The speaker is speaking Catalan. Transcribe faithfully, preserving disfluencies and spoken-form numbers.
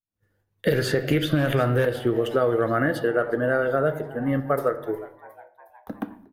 Els equips neerlandès, iugoslau i romanès era la primera vegada que prenien part al Tour.